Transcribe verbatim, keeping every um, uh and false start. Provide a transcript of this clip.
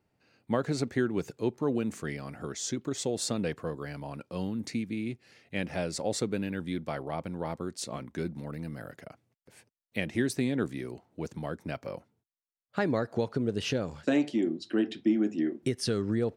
Mark has appeared with Oprah Winfrey on her Super Soul Sunday program on OWN T V and has also been interviewed by Robin Roberts on Good Morning America. And here's the interview with Mark Nepo. Hi, Mark. Welcome to the show. Thank you. It's great to be with you. It's a real